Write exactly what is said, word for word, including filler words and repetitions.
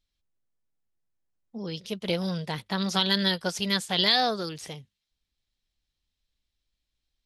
Uy, qué pregunta. ¿Estamos hablando de cocina salada o dulce?